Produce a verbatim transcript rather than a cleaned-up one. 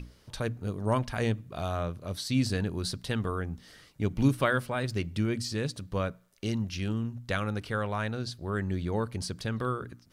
type, wrong type of, of season. It was September, and you know, blue fireflies, they do exist, but in June down in the Carolinas, we're in New York in September.